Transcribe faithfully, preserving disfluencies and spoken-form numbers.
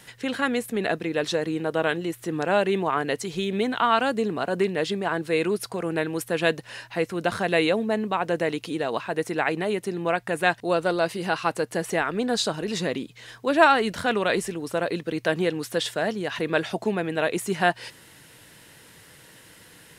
في الخامس من أبريل الجاري نظرا لاستمرار معاناته من أعراض المرض الناجم عن فيروس كورونا المستجد، حيث دخل يوما بعد ذلك إلى وحدة العناية المركزة وظل فيها حتى التاسع من الشهر الجاري. وجاء إدخال رئيس الوزراء البريطاني المستشفى ليحرم الحكومة من رئيسها